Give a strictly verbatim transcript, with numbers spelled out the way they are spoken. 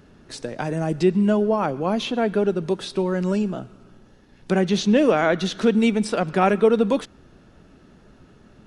next day. I, and I didn't know why. Why should I go to the bookstore in Lima? But I just knew. I just couldn't even, I've got to go to the bookstore.